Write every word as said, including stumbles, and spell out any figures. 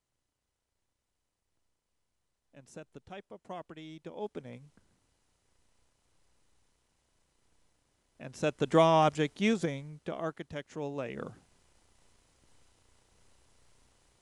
and set the type of property to opening and set the draw object using to architectural layer.